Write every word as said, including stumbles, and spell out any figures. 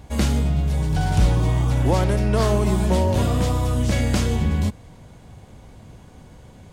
Wanna know you more.